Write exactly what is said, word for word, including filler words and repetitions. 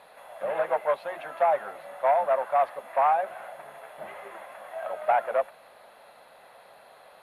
No legal procedure, Tigers. Call. That'll cost them five. That'll back it up.